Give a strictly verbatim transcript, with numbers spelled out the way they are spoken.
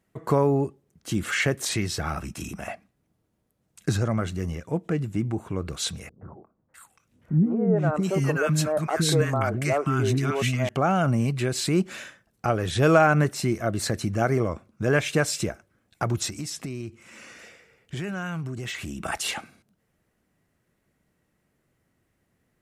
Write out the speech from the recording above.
rokov ti všetci závidíme. Zhromaždenie opäť vybuchlo do smiechu. Nie je nám celkom jasné, aké máš ďalšie plány, Jesse, ale želáme ti, aby sa ti darilo. Veľa šťastia. A buď si istý, že nám budeš chýbať.